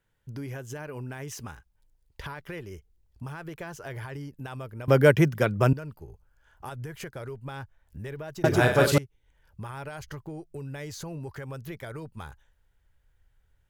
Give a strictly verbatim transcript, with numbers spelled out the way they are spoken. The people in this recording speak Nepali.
दुई हजार उन्नाइसमा ठाकरेले महाविकास अघाडी नामक नवगठित गठबन्धनको अध्यक्षका रूपमा निर्वाचित भएपछि महाराष्ट्रको उन्नाइसौँ मुख्यमन्त्रीका रूपमा